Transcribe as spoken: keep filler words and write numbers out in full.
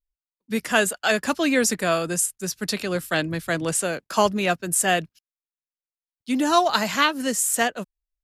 because a couple of years ago, this this particular friend, my friend Lissa, called me up and said, "You know, I have this set of